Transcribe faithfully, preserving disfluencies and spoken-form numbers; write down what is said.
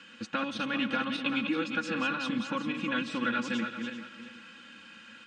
Estados americanos emitió esta semana su informe final sobre las elecciones.